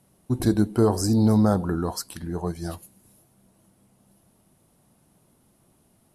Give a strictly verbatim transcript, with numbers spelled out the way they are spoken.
Tout est de peurs innommables lorsqu'il lui revient.